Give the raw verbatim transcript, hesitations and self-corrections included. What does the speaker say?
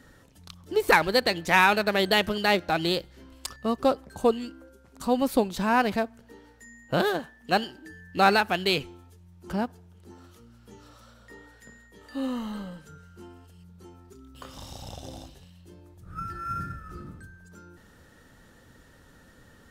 นี่สั่งมาตั้งแต่เช้านะทำไมได้เพิ่งได้ตอนนี้เออก็คนเขามาส่งช้าเลยครับเอองั้นนอนละฝันดีครับ